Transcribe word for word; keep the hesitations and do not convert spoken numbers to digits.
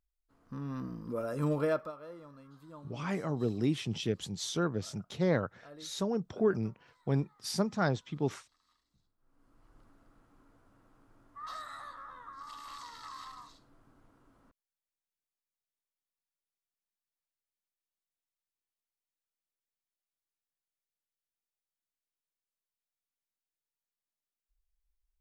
Hmm, voilà, et on réapparaît et on a une vie en moins. Why are relationships and service and care so important when sometimes people f-